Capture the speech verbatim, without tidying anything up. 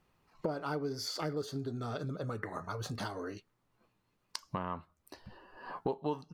But I was I listened in uh, in, in my dorm. I was in Towery. Wow. Well, well,